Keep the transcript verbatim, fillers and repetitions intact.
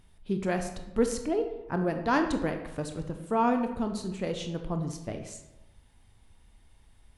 He dressed briskly and went down to breakfast with a frown of concentration upon his face.